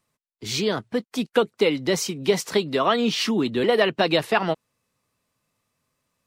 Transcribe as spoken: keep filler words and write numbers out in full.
J'ai un petit cocktail d'acide gastrique de ranichou et de lait d'alpaga fermenté.